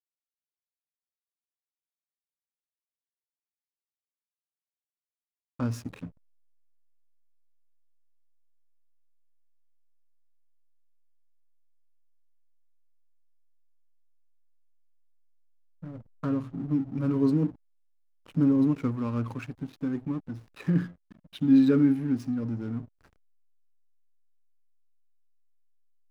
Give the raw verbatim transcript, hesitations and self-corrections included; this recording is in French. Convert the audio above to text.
Ah, c'est clair. Heu, alors, bon, malheureusement malheureusement, tu vas vouloir raccrocher tout de suite avec moi parce que je n'ai jamais vu Le Seigneur des Anneaux.